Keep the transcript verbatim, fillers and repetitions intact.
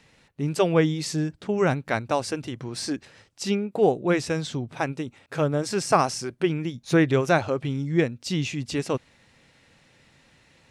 林仲威医师突然感到身体不适，经过卫生署判定可能是 SARS 病例，所以留在和平医院继续接受。